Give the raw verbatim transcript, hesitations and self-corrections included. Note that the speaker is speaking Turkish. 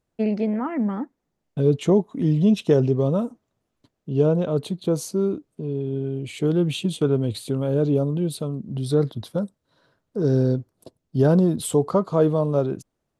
İlgin var mı? Evet, çok ilginç geldi bana. Yani açıkçası e, şöyle bir şey söylemek istiyorum. Eğer yanılıyorsam düzelt lütfen. E, Yani sokak hayvanları.